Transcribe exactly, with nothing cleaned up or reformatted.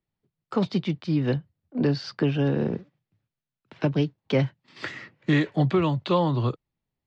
constitutive de ce que je fabrique. Et on peut l'entendre